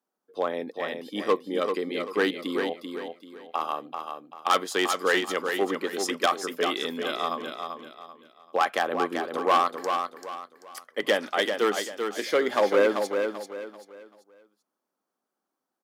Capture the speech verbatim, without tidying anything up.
plan, and he hooked me up, gave me a great deal. Um, um, obviously, it's great. You know, before we get to see Doctor Fate in the um, Black Adam movie with The Rock. Again, I, there's, there's to show you how Liv